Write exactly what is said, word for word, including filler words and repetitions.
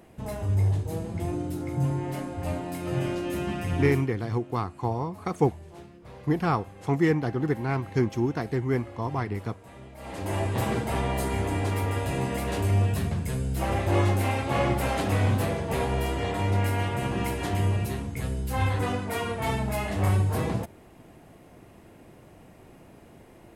nên để lại hậu quả khó khắc phục. Nguyễn Thảo, phóng viên Đài Tiếng nói Việt Nam thường trú tại Tây Nguyên có bài đề cập.